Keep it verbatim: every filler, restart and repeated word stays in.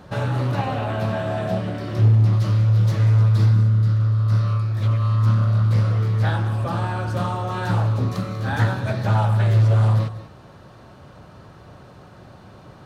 Campfire's all out and the coffee's